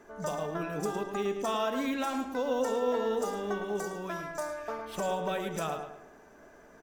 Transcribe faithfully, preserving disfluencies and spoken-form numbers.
বাউল হতে পারিলাম কই, সবাই ডাক